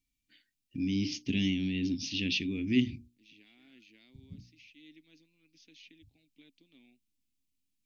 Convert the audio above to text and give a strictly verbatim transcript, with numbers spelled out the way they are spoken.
É meio estranho mesmo. Você já chegou a ver? Já, já eu assisti ele, mas eu não lembro se eu assisti ele completo, não.